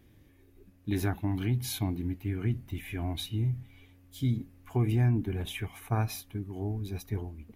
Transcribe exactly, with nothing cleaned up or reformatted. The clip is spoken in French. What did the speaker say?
Les achondrites sont des météorites différenciés qui proviennent de la surface de gros astéroïdes.